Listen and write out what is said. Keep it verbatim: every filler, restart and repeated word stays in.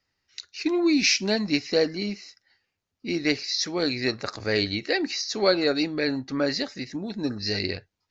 Kunwi yecnan di tallit ideg tettwagdel teqbaylit, amek tettwaliḍ imal n tmaziɣt di tmurt n Lezzayer?